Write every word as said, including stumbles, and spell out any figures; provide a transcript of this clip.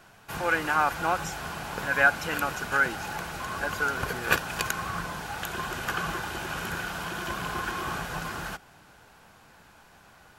fourteen and a half knots and about ten knots of breeze. Absolutely beautiful.